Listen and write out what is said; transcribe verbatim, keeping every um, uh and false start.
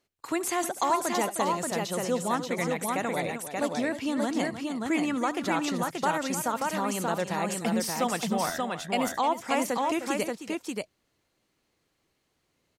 Quince has all Quince the jet-setting essentials you'll want for your next getaway, like European linen, premium luggage options, buttery soft Italian leather bags, and so much more. And is all priced at fifty to